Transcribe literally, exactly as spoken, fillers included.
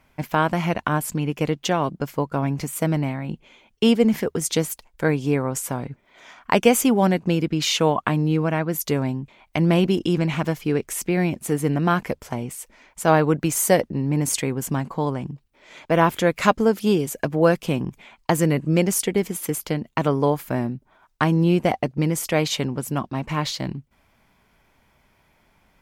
My father had asked me to get a job before going to seminary, even if it was just for a year or so. I guess he wanted me to be sure I knew what I was doing and maybe even have a few experiences in the marketplace, so I would be certain ministry was my calling. But after a couple of years of working as an administrative assistant at a law firm, I knew that administration was not my passion.